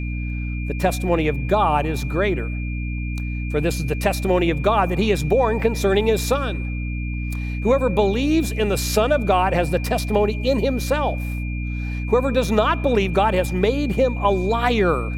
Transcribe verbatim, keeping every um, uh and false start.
The testimony of God is greater. For this is the testimony of God that he is born concerning his Son. Whoever believes in the Son of God has the testimony in himself. Whoever does not believe God has made him a liar,